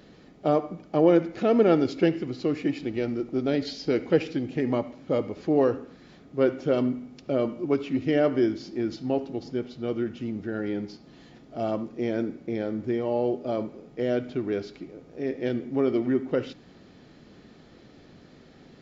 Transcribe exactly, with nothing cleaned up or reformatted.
Uh, I wanted to comment on the strength of association again. The, the nice uh, question came up uh, before, but um, uh, what you have is, is multiple S N Ps and other gene variants, um, and, and they all um, add to risk. And one of the real questions